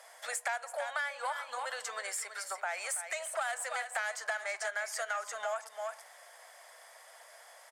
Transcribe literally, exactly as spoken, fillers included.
O estado com o maior número de municípios do país tem quase metade da média nacional de mortes.